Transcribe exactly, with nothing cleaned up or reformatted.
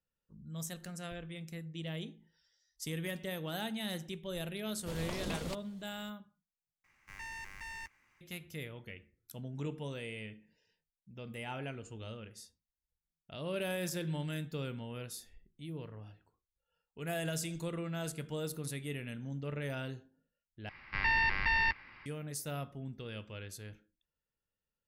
no se alcanza a ver bien qué dirá ahí. Sirviente de guadaña, del tipo de arriba, sobrevive a la ronda. ¿Qué? ¿Qué? Ok. Como un grupo de... donde hablan los jugadores. Ahora es el momento de moverse. Y borró algo. Una de las cinco runas que puedes conseguir en el mundo real. La está a punto de aparecer.